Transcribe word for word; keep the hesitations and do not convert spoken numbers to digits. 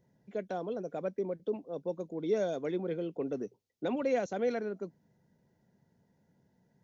கட்டாமல் அந்த கபத்தை மட்டும் போக்கக்கூடிய வழிமுறைகள் கொண்டது. நம்முடைய சமையலறையில் இருக்க